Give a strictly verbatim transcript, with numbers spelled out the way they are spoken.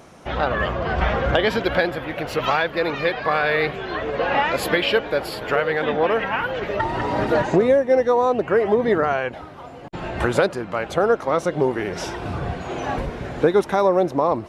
I don't know. I guess it depends if you can survive getting hit by a spaceship that's driving underwater. We are gonna go on the Great Movie Ride, presented by Turner Classic Movies. There goes Kylo Ren's mom.